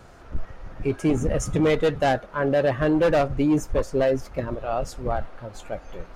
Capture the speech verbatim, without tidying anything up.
It is estimated that under a hundred of these specialized cameras were constructed.